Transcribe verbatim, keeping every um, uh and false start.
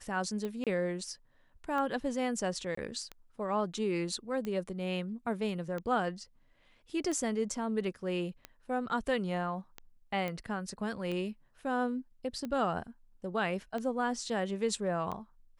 thousands of years, proud of his ancestors, for all Jews worthy of the name are vain of their blood, he descended Talmudically from Othniel, and consequently from Ipsaboa, the wife of the last judge of Israel.